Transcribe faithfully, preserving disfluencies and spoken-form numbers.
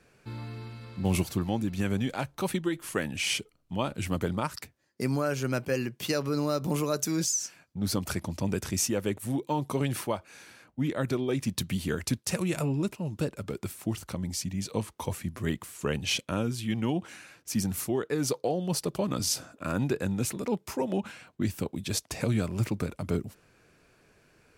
Bonjour tout le monde et bienvenue à Coffee Break French. Moi, je m'appelle Marc. Et moi, je m'appelle Pierre-Benoît. Bonjour à tous. Nous sommes très contents d'être ici avec vous encore une fois. We are delighted to be here to tell you a little bit about the forthcoming series of Coffee Break French. As you know, season four is almost upon us. And in this little promo, we thought we'd just tell you a little bit about